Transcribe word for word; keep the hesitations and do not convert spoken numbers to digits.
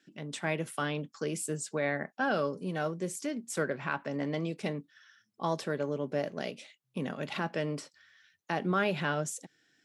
and try to find places where, oh, you know, this did sort of happen. And then you can alter it a little bit. Like, you know, it happened at my house.